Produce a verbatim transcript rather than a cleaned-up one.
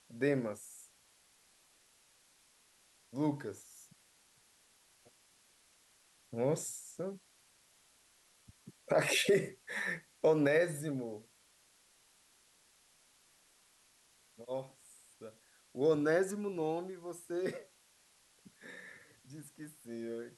Demas, Lucas. Nossa, tá aqui. Onésimo. Nossa. O onésimo nome você disse que sim.